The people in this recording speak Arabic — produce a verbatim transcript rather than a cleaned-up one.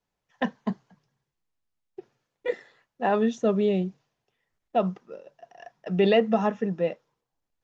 لا مش طبيعي. طب بلاد بحرف الباء.